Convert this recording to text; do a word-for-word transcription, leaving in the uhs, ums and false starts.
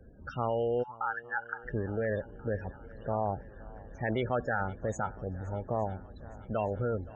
เขาคืนด้วยด้วยครับก็แทนที่เขาจะไปสระผมเขาก็ดองเพิ่ม